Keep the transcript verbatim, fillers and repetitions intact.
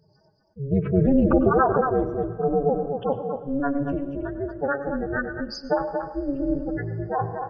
Diffusione isolata questa trovo purtroppo una legittima disperata nell'artista in un'università.